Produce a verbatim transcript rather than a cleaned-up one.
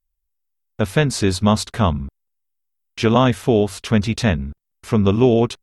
Offenses must come. July fourth twenty ten. From the Lord,